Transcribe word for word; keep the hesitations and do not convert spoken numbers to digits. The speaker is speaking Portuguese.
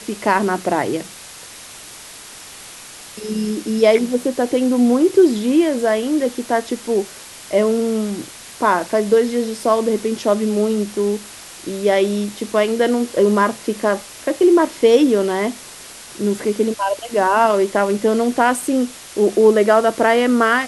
ficar na praia. E, e aí você tá tendo muitos dias ainda que tá tipo, é um, pá, faz dois dias de sol, de repente chove muito, e aí, tipo, ainda não, o mar fica, fica aquele mar feio, né? Não fica aquele mar legal e tal, então não tá assim, o, o legal da praia é mais